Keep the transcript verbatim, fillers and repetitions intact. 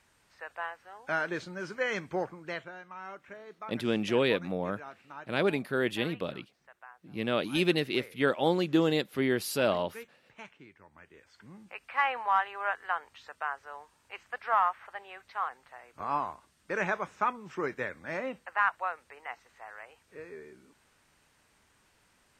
Sir Basil? Uh, listen, there's a very important letter in my old trade. And to enjoy it more. And I would encourage anybody, you know, even if, if you're only doing it for yourself. Package on my desk. Hmm? It came while you were at lunch, Sir Basil. It's the draft for the new timetable. Ah, better have a thumb through it then, eh? That won't be necessary. Uh,